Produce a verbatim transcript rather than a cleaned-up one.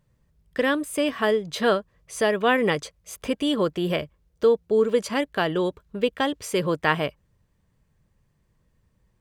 क्रम से हल् झ सर्वर्णझ स्थिति होती है तो पूर्वझर का लोप विकल्प से होता है।